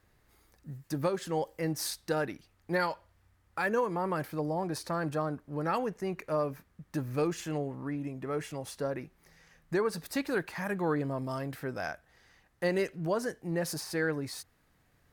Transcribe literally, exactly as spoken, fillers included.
devotional and study. Now, I know in my mind for the longest time, John, when I would think of devotional reading, devotional study, there was a particular category in my mind for that. And it wasn't necessarily